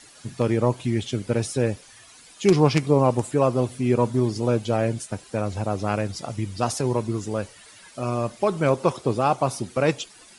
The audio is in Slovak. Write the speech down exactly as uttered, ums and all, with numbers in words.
ktorý roky ešte v drese či už Washington alebo Philadelphia robil zle Giants, tak teraz hrá za Rams, aby im zase urobil zle. Uh, poďme od tohto zápasu preč.